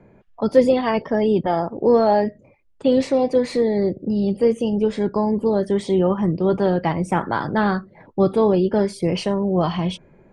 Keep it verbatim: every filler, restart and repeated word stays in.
我最近还可以的。我听说就是你最近就是工作就是有很多的感想吧？那我作为一个学生，我还是